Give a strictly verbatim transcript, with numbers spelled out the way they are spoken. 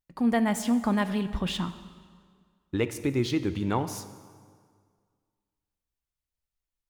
Condamnation qu'en avril prochain. L'ex-P D G de Binance